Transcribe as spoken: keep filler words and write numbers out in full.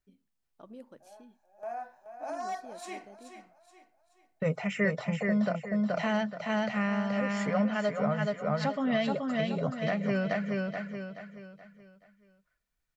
哦，灭火器，灭火器也可以在地上。对，它是腾空的，它它它使用它的主要它的主要消防员也可以用，但是但是但是但是但是